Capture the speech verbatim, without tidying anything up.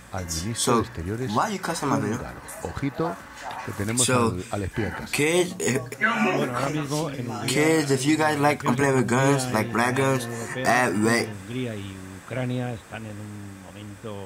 al ministro so, de Exteriores húngaro. Ojito, que tenemos so, al, al espía en casa. Kids, if, kids, if you guys like to play with guns, like black guns, uh, wait.